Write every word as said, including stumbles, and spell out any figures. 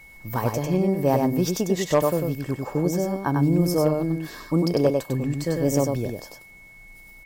Weiterhin werden wichtige Stoffe wie Glucose, Aminosäuren und Elektrolyte resorbiert.